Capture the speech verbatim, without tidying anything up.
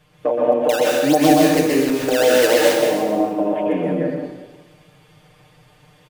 Momenty, kiedy